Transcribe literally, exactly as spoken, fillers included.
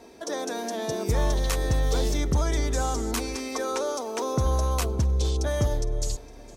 Ten a handful. Yeah. When she put it on me, oh, oh, oh.